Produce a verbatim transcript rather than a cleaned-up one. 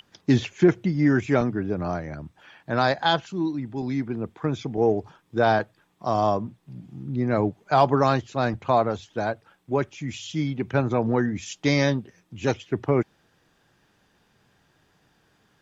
is fifty years younger than I am. And I absolutely believe in the principle that, um, you know, Albert Einstein taught us that what you see depends on where you stand juxtaposed